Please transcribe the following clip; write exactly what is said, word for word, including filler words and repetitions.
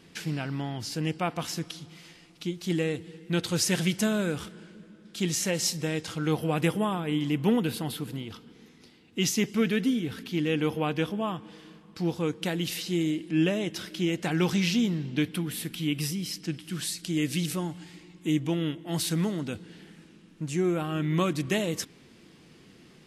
Finalement, ce n'est pas parce qu'il est notre serviteur qu'il cesse d'être le roi des rois, et il est bon de s'en souvenir. Et c'est peu de dire qu'il est le roi des rois pour qualifier l'être qui est à l'origine de tout ce qui existe, de tout ce qui est vivant et bon en ce monde. Dieu a un mode d'être